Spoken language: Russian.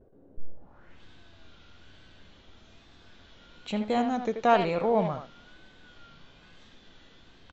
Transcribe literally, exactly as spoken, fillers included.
чемпионат италии рома